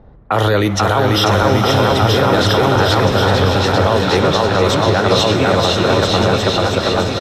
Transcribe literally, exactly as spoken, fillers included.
Es realitzarà un